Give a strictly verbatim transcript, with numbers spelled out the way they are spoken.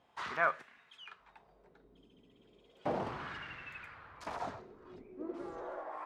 Get out.